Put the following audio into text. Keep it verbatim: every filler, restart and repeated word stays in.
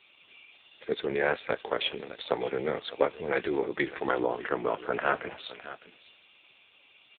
Because when you ask that question, then I have someone who knows. So what when I do, it will be for my long-term welfare and happiness.